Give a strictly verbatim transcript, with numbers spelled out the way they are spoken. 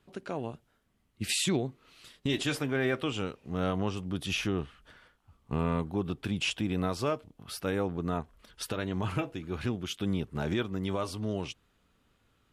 такова. И все. Не, честно говоря, я тоже, может быть, еще года три-четыре назад стоял бы на стороне Марата и говорил бы, что нет, наверное, невозможно.